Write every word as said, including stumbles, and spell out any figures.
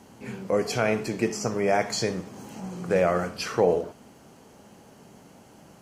or trying to get some reaction, they are a troll.